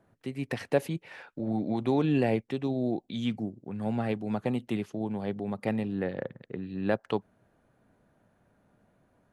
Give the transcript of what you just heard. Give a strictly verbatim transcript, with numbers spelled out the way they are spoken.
تبتدي تختفي، و- ودول هيبتدوا يجوا، وان هم هيبقوا مكان التليفون وهيبقوا مكان ال- اللابتوب.